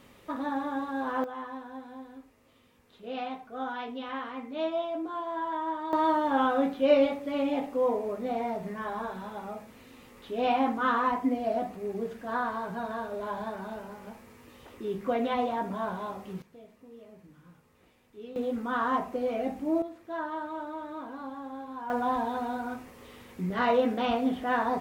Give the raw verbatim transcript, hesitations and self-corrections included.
Че коня не мав, че церкву не знав, че мать не пускала. І коня я мав, і стежку я знав, і мати пускала. Найменша